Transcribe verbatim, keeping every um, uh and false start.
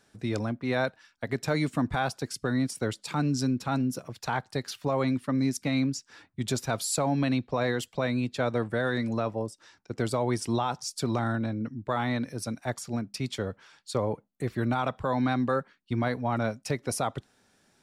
the Olympiad. I could tell you from past experience, there's tons and tons of tactics flowing from these games. You just have so many players playing each other, varying levels, that there's always lots to learn. And Brian is an excellent teacher. So if you're not a pro member, you might want to take this opportunity